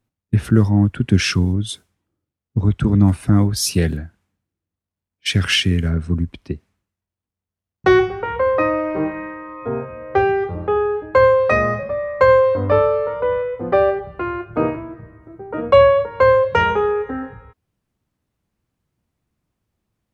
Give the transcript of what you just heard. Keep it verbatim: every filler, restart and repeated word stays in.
effleurant toute chose, retourne enfin au ciel, chercher la volupté.